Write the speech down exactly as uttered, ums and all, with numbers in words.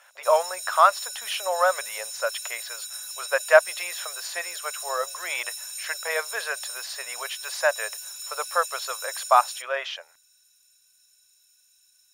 The only constitutional remedy in such cases was that deputies from the cities which were agreed should pay a visit to the city which dissented for the purpose of expostulation.